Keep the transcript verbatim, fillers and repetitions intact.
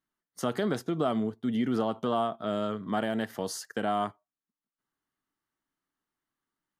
Celkem bez problémů tu díru zalepila uh, Marianne Vos, která